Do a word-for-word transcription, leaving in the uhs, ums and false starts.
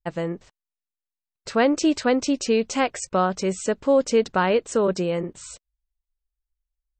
twenty twenty-two TechSpot is supported by its audience.